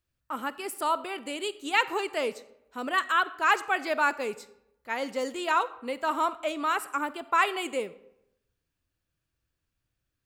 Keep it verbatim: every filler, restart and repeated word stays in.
अहाँकेँ सब बेर देरी किएक होइत अछि? हमरा आब काज पर जयबाक अछि! काल्हि जल्दी आउ नहि तँ हम एहि मास अहाँकेँ पाइ नहि देब।